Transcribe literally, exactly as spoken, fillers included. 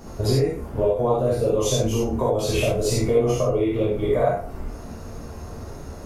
La quota és de dos-cents un coma seixanta-cinc euros per vehicle implicat